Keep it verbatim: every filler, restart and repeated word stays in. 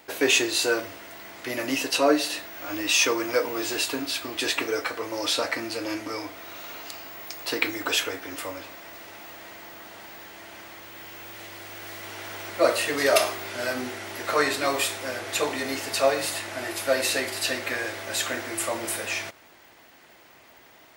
The fish is um, being anaesthetised and is showing little resistance. We'll just give it a couple more seconds and then we'll take a mucus scraping from it. Right, here we are. Um, the koi is now uh, totally anaesthetised and it's very safe to take a, a scraping from the fish.